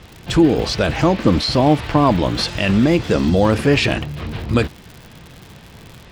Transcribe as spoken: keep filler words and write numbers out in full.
Tools that help them solve problems and make them more efficient.